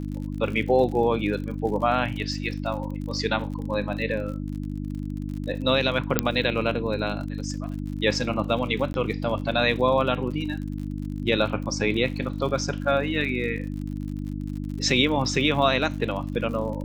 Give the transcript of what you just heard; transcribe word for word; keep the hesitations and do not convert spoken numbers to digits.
dormí poco y dormí un poco más y así estamos y funcionamos como de manera, no de la mejor manera a lo largo de la, de la semana. Y a veces no nos damos ni cuenta porque estamos tan adecuados a la rutina y a las responsabilidades que nos toca hacer cada día que seguimos seguimos adelante nomás, pero no,